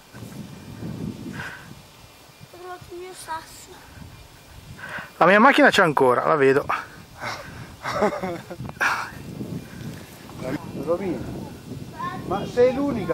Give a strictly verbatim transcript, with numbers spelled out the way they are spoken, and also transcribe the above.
Ho trovato il mio sasso. La mia macchina c'è ancora, la vedo. Robin, ma sei l'unica.